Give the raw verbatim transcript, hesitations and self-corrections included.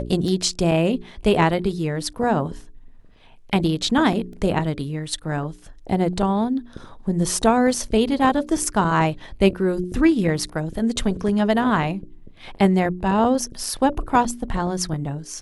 In each day, they added a year's growth. And each night, they added a year's growth. And at dawn, when the stars faded out of the sky, they grew three years' growth in the twinkling of an eye. And their boughs swept across the palace windows.